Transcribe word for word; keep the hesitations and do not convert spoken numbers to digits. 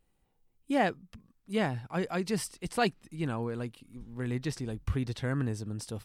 Yeah, yeah. I, I just, it's like, you know, like religiously, like predeterminism and stuff.